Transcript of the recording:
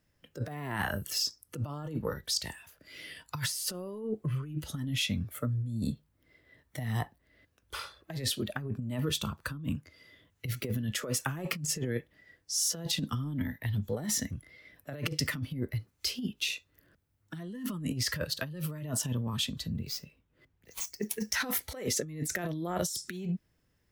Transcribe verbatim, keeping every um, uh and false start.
the baths, the bodywork staff are so replenishing for me that I just would, I would never stop coming if given a choice. I consider it such an honor and a blessing that I get to come here and teach. I live on the East Coast. I live right outside of Washington, D C. It's, it's a tough place. I mean, it's got a lot of speed